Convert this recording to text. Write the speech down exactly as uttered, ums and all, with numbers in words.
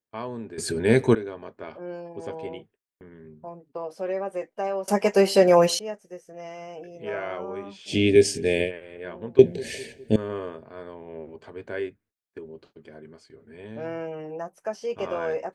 合うんですよね、これがまた、うお酒ーん。に。うん。ほんと、それは絶対お酒と一緒に美味しいやつですね。いいいや、美味な。しいですね。いうや、ほんと、うん。ん、あの、食べたいって思った時ありますようね。ーん、懐かしいけど、はい。や